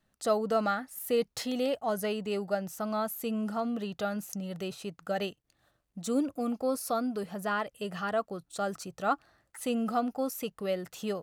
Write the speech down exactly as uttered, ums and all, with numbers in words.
चौधमा, सेट्ठीले अजय देवगनसँग सिङ्घम रिटर्न्स निर्देशित गरे, जुन उनको सन् दुई हजार एघारको चलचित्र सिङ्घमको सिक्वेल थियो।